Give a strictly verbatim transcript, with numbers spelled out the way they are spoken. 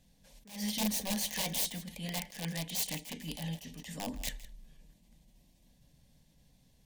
Residents must register with the electoral register to be eligible to vote.